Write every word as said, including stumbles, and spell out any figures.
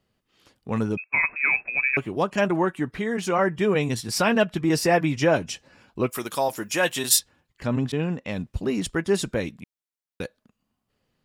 One of the look at what kind of work your peers are doing is to sign up to be a Savvy Judge. Look for the call for judges coming soon, and please participate.